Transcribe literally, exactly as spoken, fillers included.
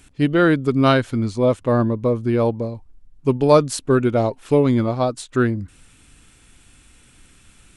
He buried the knife in his left arm above the elbow. The blood spurted out, flowing in a hot stream.